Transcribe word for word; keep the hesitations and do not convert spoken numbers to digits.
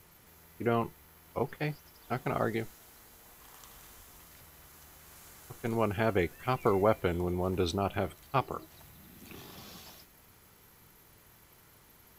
You don't... Okay, not gonna argue. How can one have a copper weapon when one does not have copper?